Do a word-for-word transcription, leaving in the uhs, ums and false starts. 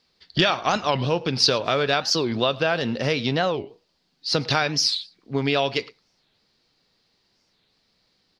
Yeah, I'm I'm hoping so. I would absolutely love that. And hey, you know, sometimes when we all get